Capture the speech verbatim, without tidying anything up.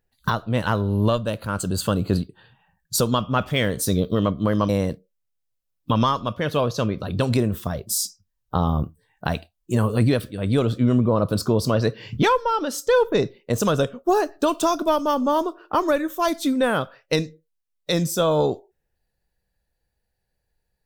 I, man, I love that concept. It's funny because so my, my parents, my, my, my, my mom, my parents would always tell me like, don't get in fights. Um, like, you know, like you have, like you, you remember growing up in school, somebody say, your mama's stupid. And somebody's like, what? Don't talk about my mama. I'm ready to fight you now. And, and so